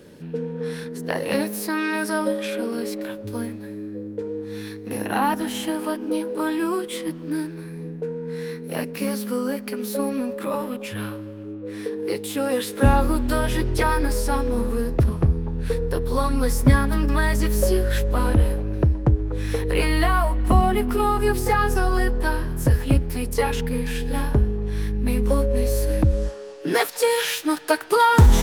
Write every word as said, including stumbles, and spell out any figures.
Здається, не залишилось краплини, ні радощі в одні болючі днини, які з великим сумом проводжав. Відчуєш спрагу до життя несамовиту, теплом весняним дмезі всіх шпарів. Рілля у полі кров'ю вся залита, це хліб твій тяжкий шлях, мій блудний син. Невтішно так плач,